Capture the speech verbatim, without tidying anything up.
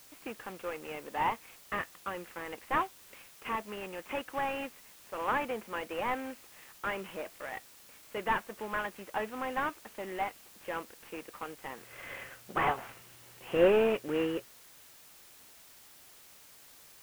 do come join me over there at I'm Fran Excel. Tag me in your takeaways, slide into my D Ms. I'm here for it. So that's the formalities over, my love. So let's jump to the content. Well, here we